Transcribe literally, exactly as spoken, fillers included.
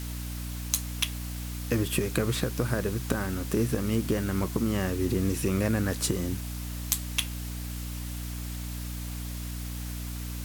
ebicweka bishatu hari bitanu tizamo igana makumyabiri nizingana na cyenda.